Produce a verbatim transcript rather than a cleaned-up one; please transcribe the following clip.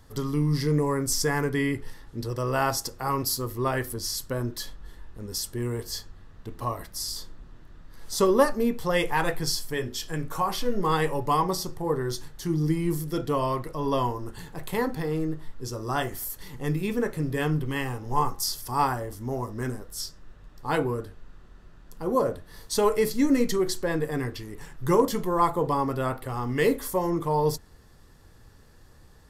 delusion or insanity until the last ounce of life is spent and the spirit departs. So let me play Atticus Finch and caution my Obama supporters to leave the dog alone. A campaign is a life, and even a condemned man wants five more minutes. I would. I would. So if you need to expend energy, go to Barack Obama dot com, make phone calls,